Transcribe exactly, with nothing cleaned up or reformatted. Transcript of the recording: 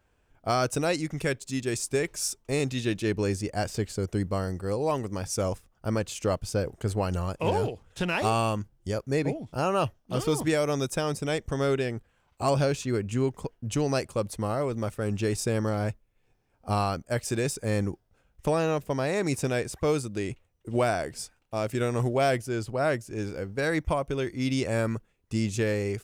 Uh, tonight you can catch D J Sticks and D J Jay Blazy at six oh three Bar and Grill, along with myself. I might just drop a set because why not? Oh, know? Tonight? Um, yep, maybe. Oh. I don't know. I'm oh. supposed to be out on the town tonight promoting I'll House You at Jewel Jewel Nightclub tomorrow with my friend Jay Samurai, uh, Exodus, and flying up from Miami tonight, supposedly, Wags. Uh, if you don't know who Wags is, Wags is a very popular E D M D J